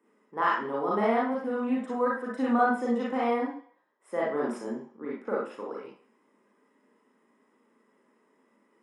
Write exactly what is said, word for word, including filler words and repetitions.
Not know a man with whom you toured for two months in Japan? Said Remsen reproachfully.